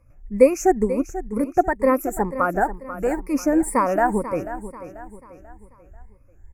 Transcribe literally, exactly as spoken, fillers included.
देशदूत वृत्तपत्राचे संपादक देवकिशन सारडा होते.